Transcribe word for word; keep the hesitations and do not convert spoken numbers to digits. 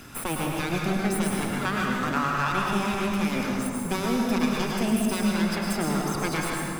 Saving thirty-three percent of time on all body care and candles. Then get a fifteen step bunch of tools for just